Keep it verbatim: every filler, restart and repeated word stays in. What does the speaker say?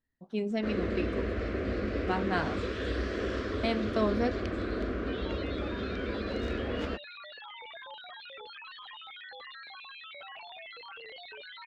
quince minuticos, más nada. Entonces,